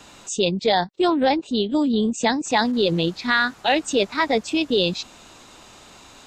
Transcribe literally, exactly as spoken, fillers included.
前者用软体露营想想也没差，而且它的缺点是